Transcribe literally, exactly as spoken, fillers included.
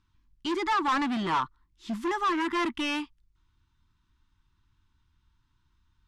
இதுதான் வானவில்லா? இவ்வளவு அழகா இருக்கே!